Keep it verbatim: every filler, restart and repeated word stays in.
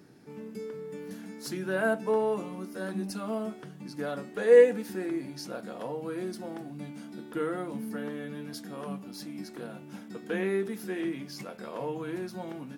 See that boy with that guitar, he's got a baby face like I always wanted. A girlfriend in his car, cause he's got a baby face like I always wanted.